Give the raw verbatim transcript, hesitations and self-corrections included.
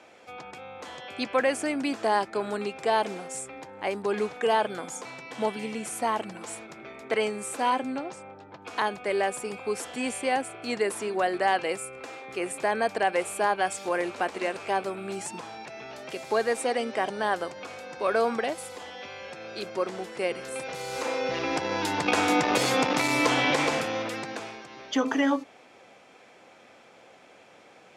Y por eso invita a comunicarnos, a involucrarnos, movilizarnos, trenzarnos ante las injusticias y desigualdades que están atravesadas por el patriarcado mismo, que puede ser encarnado por hombres y por mujeres. Yo creo